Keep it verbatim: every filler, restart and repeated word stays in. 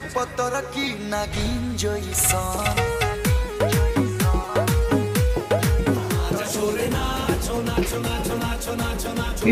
पत्तर की नागिन जैसन